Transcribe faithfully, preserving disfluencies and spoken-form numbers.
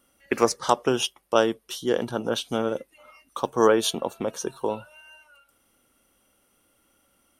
It was published by Peer International Corporation of Mexico.